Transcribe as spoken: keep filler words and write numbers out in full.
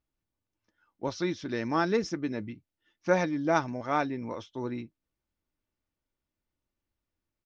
وصي سليمان ليس بنبي، فهل الله مغال وأسطوري؟